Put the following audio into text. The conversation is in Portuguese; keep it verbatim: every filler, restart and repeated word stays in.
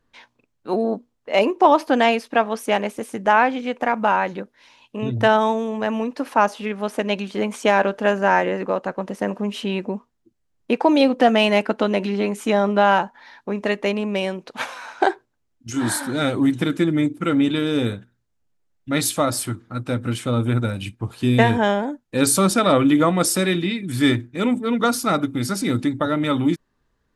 o, é imposto, né, isso para você, a necessidade de trabalho. Uhum. Então, é muito fácil de você negligenciar outras áreas, igual está acontecendo contigo. E comigo também, né, que eu estou negligenciando a, o entretenimento. Justo. É, o entretenimento para mim ele é mais fácil, até para te falar a verdade, porque Aham. é só, sei lá, eu ligar uma série ali e ver. Eu não, eu não gasto nada com isso. Assim, eu tenho que pagar minha luz.